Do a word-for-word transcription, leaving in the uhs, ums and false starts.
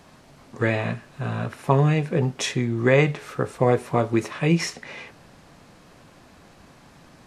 rare. Uh, five and two red for a five five with haste.